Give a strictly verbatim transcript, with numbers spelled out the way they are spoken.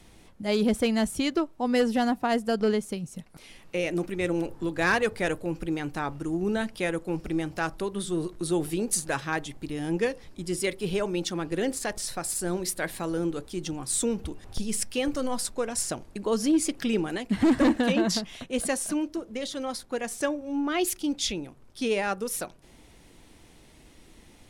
Daí recém-nascido ou mesmo já na fase da adolescência? É, no primeiro lugar, eu quero cumprimentar a Bruna, quero cumprimentar todos os, os ouvintes da Rádio Ipiranga e dizer que realmente é uma grande satisfação estar falando aqui de um assunto que esquenta o nosso coração. Igualzinho esse clima, né? Tão quente, esse assunto deixa o nosso coração mais quentinho, que é a adoção.